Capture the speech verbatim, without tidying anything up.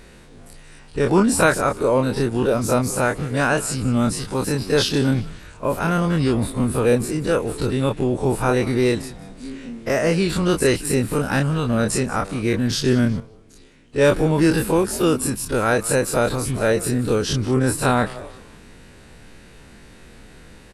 Der Bundestagsabgeordnete wurde am Samstag mit mehr als siebenundneunzig Prozent der Stimmen auf einer Nominierungskonferenz in der Ofterdinger Burghof-Halle gewählt. Er erhielt hundertsechzehn von hundertneunzehn abgegebenen Stimmen. Der promovierte Volkswirt sitzt bereits seit zweitausenddreizehn im Deutschen Bundestag.